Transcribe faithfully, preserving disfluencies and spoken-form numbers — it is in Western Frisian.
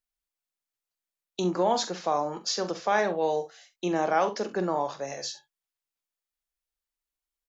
Yn gânsgefallen sil de firewall yn in router genôch wêze.